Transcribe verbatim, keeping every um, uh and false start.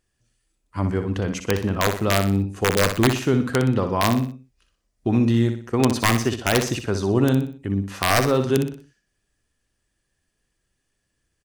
haben wir unter entsprechenden Auflagen vor Ort durchführen können. Da waren um die fünfundzwanzig, dreißig Personen im Pfarrsaal drin.